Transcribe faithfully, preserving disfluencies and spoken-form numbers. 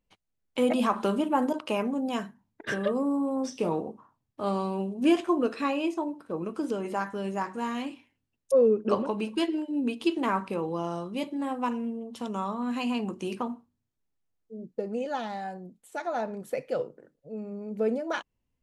Ê, đi học tớ viết văn rất kém luôn nha. Tớ kiểu ờ, viết không được hay ấy, xong kiểu nó cứ rời rạc rời rạc ra ấy. Ừ, đúng Cậu rồi. có bí quyết bí kíp nào kiểu ờ, viết văn cho nó hay hay một tí không? Ừ, tớ nghĩ là chắc là mình sẽ kiểu ừm, với những bạn